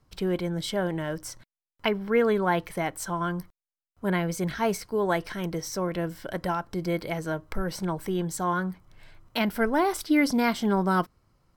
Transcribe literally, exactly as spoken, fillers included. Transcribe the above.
to it in the show notes. I really like that song. When I was in high school, I kind of sort of adopted it as a personal theme song. And for last year's National Novel,